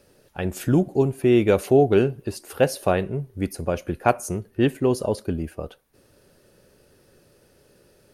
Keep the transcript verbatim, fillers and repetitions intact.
Ein flugunfähiger Vogel ist Fressfeinden, wie zum Beispiel Katzen, hilflos ausgeliefert.